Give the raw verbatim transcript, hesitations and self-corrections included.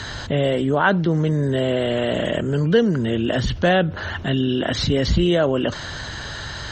يعد من من ضمن الأسباب السياسية والاقتصادية